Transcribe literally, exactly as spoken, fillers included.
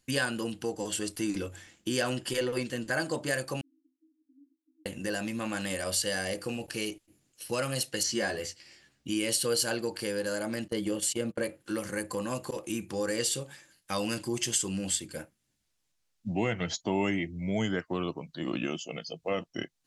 cambiando un poco su estilo. Y aunque lo intentaran copiar, es como de la misma manera. O sea, es como que fueron especiales. Y eso es algo que verdaderamente yo siempre los reconozco y por eso aún escucho su música. Bueno, estoy muy de acuerdo contigo, yo en esa parte.